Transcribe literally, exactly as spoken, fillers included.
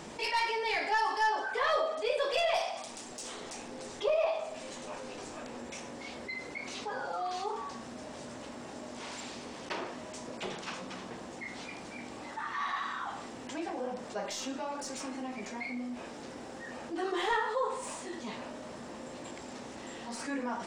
Get back in there. Go, go, go. Diesel, get it. Get it. Oh. Do we have a little, like, shoebox or something I can track him in? The mouse. Yeah. I'll scoot him out the